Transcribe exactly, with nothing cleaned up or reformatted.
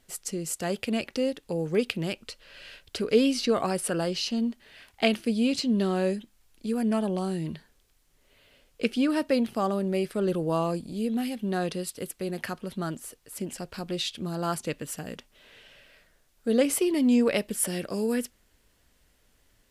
to stay connected or reconnect, to ease your isolation, and for you to know you are not alone. If you have been following me for a little while, you may have noticed it's been a couple of months since I published my last episode. Releasing a new episode always